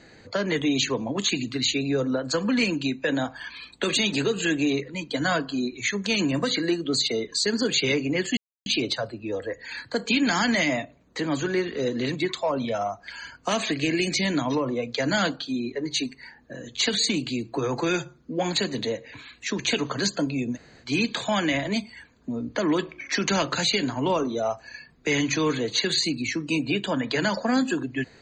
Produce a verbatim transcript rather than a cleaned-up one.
단내도 이슈와 마우치기들 시기yorlar. 잠불링기 페나 톱신 기급주기 아니 게나기 슈갱 엠버실리도 세 센서 쉐기네 수시에 차득이요래. 다 디나네 제가 줄리 레림지 톨이야. 아프리카 링체 나로리아 게나기 아니 치 첩시기 고고 왕차데 슈체로 카르스탄기 유메 디 톤에 아니 달로 추타 카시 나로리아 벤조레 첩시기 슈기 디 톤에 게나 코란주기